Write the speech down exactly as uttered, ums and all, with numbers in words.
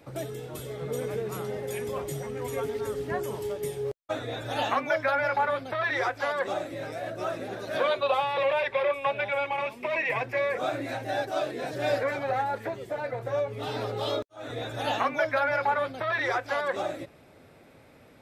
নন্দগ্রামের মানুষ তৈরি আছে, লড়াই করুন। নন্দগ্রামের মানুষ তৈরি আছে, নন্দগ্রামের মানুষ তৈরি আছে।